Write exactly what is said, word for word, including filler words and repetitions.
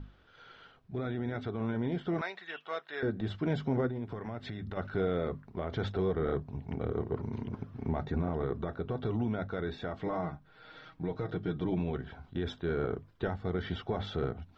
Bună dimineața, domnule ministru. Înainte de toate, dispuneți cumva de informații dacă la această oră matinală, dacă toată lumea care se afla blocată pe drumuri este teafără și scoasă